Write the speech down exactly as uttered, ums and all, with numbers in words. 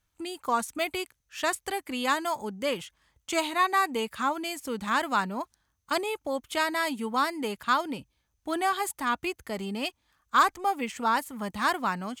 ની કોસ્મેટિક શસ્ત્રક્રિયાનો ઉદ્દેશ ચહેરાના દેખાવને સુધારવાનો અને પોપચાના યુવાન દેખાવને પુનઃસ્થાપિત કરીને આત્મવિશ્વાસ વધારવાનો છે.